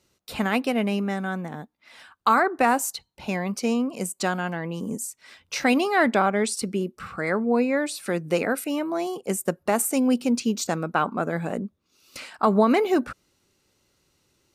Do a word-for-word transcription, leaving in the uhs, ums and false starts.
Can I get an amen on that? Our best parenting is done on our knees. Training our daughters to be prayer warriors for their family is the best thing we can teach them about motherhood. A woman who